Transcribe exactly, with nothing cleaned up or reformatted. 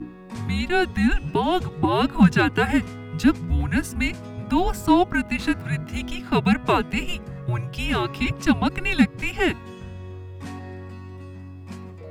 मेरा दिल बाग बाग हो जाता है जब बोनस में दो सौ प्रतिशत वृद्धि की खबर पाते ही उनकी आंखें चमकने लगती हैं।